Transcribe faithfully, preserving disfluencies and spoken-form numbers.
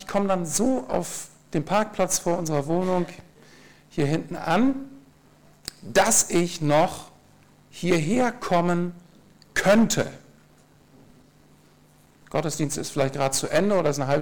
Ich komme dann so auf den Parkplatz vor unserer Wohnung hier hinten an, dass ich noch hierher kommen könnte. Gottesdienst ist vielleicht gerade zu Ende oder ist eine halbe